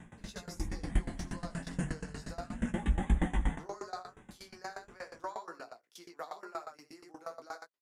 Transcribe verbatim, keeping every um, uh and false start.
Roller, Key'ler ve Rover'lar. Ki Rover'lar dediği burada Black